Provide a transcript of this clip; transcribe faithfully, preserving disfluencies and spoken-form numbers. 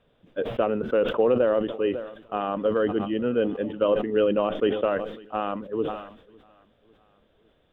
done in the first quarter. They're obviously um, a very good unit and, and developing really nicely. So um, it was